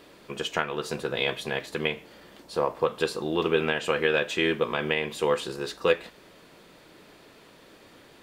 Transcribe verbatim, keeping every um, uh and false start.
I'm just trying to listen to the amps next to me. So I'll put just a little bit in there so I hear that too, but my main source is this click.